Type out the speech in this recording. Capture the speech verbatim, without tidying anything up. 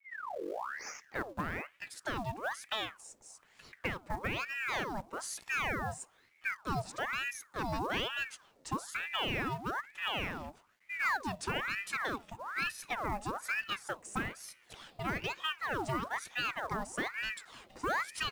Extended responses. By providing them with the skills and instruments and the language to see how we give. Determined to make this emergency a success, in order to handle this medical segment, please check